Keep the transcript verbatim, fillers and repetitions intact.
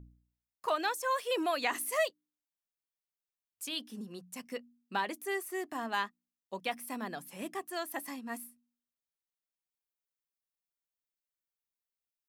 この商品も安い。地域に密着マルツースーパーはお客様の生活を支えます。